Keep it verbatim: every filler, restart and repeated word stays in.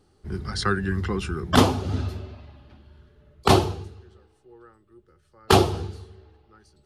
I started getting closer to. Here's our four round group at five minutes. Nice and